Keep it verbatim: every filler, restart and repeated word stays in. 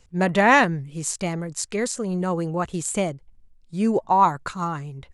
"Madame," he stammered, scarcely knowing what he said, "you are kind."